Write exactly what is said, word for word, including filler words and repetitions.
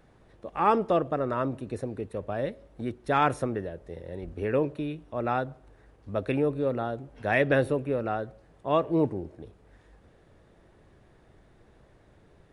तो आम तौर पर अनाम की किस्म के चौपाए ये चार समझे जाते हैं, यानी भेड़ों की औलाद, बकरियों की औलाद, गाय भैंसों की औलाद और ऊँट ऊँटनी।